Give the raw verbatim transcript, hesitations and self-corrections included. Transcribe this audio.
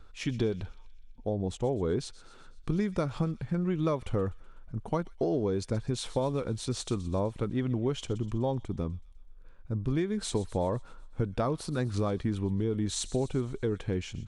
She did, almost always, believe that Henry loved her, and quite always that his father and sister loved and even wished her to belong to them. And believing so far, her doubts and anxieties were merely sportive irritation.